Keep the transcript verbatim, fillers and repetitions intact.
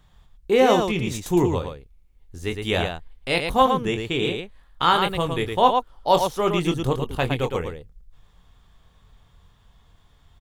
এয়া অতি নিষ্ঠুৰ হয় যেতিয়া এখন দেশে আন এখন দেশক অস্ত্ৰ দি যুদ্ধত উৎসাহিত কৰে।